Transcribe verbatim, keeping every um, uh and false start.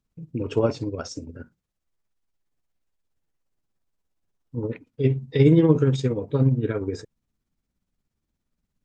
뭐 좋아진 것 같습니다. 어, A- A님은 그럼 지금 어떤 일 하고 계세요?